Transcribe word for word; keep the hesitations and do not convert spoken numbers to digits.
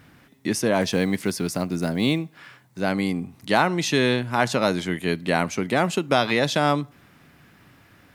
یه سری اشعه میفرسته به سمت زمین، زمین گرم میشه، هر چقدرش رو که گرم شد گرم شد، بقیه‌اش هم